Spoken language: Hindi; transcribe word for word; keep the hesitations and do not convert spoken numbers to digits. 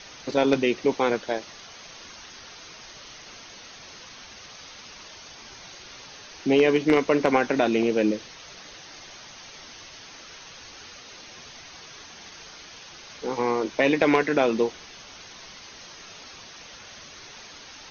मसाला देख लो कहाँ रखा है। नहीं, अब इसमें अपन टमाटर डालेंगे पहले। हाँ, पहले टमाटर डाल दो।